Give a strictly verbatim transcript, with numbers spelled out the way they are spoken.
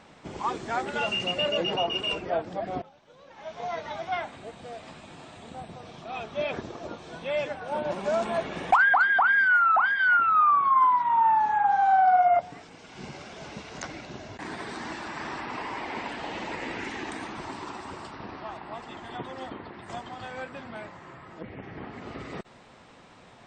Gel. Gel. Fatih telefonu sen bana verdin mi?